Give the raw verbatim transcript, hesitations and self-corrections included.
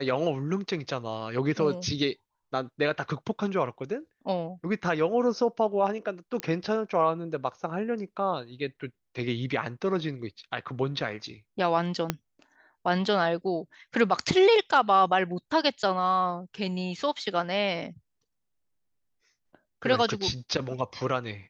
영어 울렁증 있잖아. 여기서 어, 지게, 난 내가 다 극복한 줄 알았거든? 어. 여기 다 영어로 수업하고 하니까 또 괜찮을 줄 알았는데 막상 하려니까 이게 또 되게 입이 안 떨어지는 거 있지. 아, 그 뭔지 알지? 야, 완전. 완전 알고. 그리고 막 틀릴까 봐 말 못 하겠잖아. 괜히 수업 시간에. 그러니까 그래가지고 진짜 뭔가 불안해.